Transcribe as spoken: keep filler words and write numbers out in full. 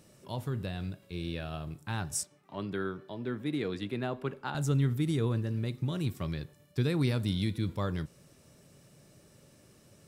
offer them a um, ads on their, on their videos. You can now put ads on your video and then make money from it. Today we have the YouTube partner.